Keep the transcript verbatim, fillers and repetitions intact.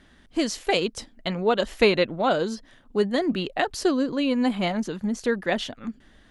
His fate, and what a fate it was, would then be absolutely in the hands of Mister Gresham.